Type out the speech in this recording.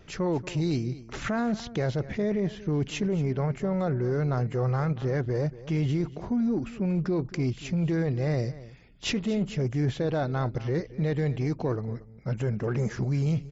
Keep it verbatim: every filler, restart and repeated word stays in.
초기 프랑스 게서 페리스로 칠일 이동중과 르난 조난 제베 계지 쿠유 순급기 칭도네 치딘 저주세라 남브레 내던 디콜은 맞은 돌린 휴이